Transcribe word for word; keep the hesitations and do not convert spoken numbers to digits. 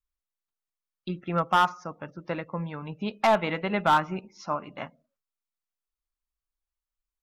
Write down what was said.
Il primo passo per tutte le community è avere delle basi solide.